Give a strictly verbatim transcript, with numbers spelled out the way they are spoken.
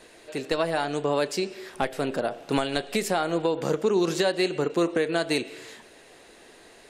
तेव्हा ह्या अनुभवाची आठवण करा. तुम्हाला नक्कीच हा अनुभव भरपूर ऊर्जा देईल, भरपूर प्रेरणा देईल.